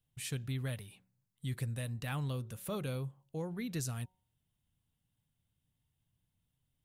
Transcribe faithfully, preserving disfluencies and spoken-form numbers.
should be ready. You can then download the photo or redesign